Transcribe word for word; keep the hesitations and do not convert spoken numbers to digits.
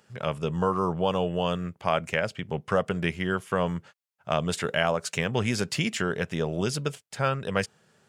of the Murder one oh one podcast. People prepping to hear from uh, Mister Alex Campbell. He's a teacher at the Elizabethton. Am I